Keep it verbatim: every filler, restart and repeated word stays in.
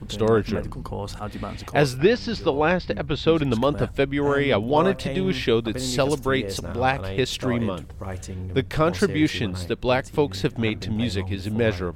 storage room. Course, As this is the last episode in the month of February, I wanted to do a show that celebrates Black History Month. The contributions that black folks have made to music is immeasurable.